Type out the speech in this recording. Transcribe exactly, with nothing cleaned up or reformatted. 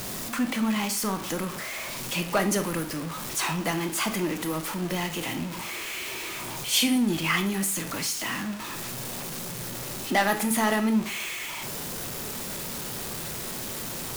불평을 할 수 없도록 객관적으로도 정당한 차등을 두어 분배하기란 쉬운 일이 아니었을 것이다. 나 같은 사람은